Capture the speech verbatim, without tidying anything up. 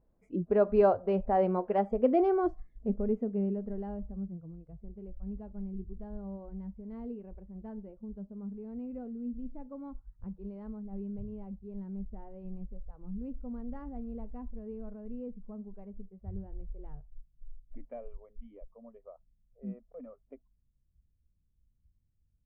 y propio de esta democracia que tenemos. Es por eso que del otro lado estamos en comunicación telefónica con el diputado nacional y representante de Juntos Somos Río Negro, Luis Di Giacomo, a quien le damos la bienvenida aquí en la mesa de En Eso Estamos. Luis, ¿cómo andás? Daniela Castro, Diego Rodríguez y Juan Cucarese te saludan de este lado. ¿Qué tal? Buen día, ¿cómo les va? Eh, bueno, te